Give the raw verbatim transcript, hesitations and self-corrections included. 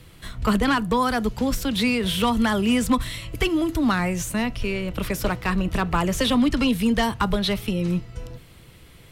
coordenadora do curso de jornalismo, e tem muito mais, né, que a professora Carmen trabalha. Seja muito bem-vinda à Band F M.